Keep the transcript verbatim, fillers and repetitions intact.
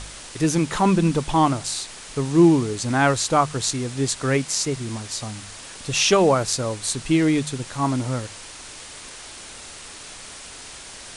It is incumbent upon us, the rulers and aristocracy of this great city, my son, to show ourselves superior to the common herd.